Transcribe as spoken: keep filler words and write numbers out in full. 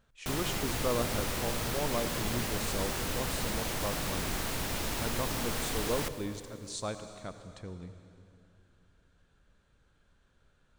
She wished Isabella had talked more like her usual self, not so much about money, and not looked so well pleased at the sight of Captain Tilney.